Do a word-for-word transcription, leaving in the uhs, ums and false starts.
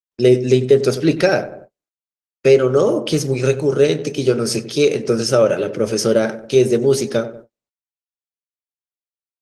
Le, le intento explicar, pero no, que es muy recurrente, que yo no sé qué. Entonces ahora la profesora que es de música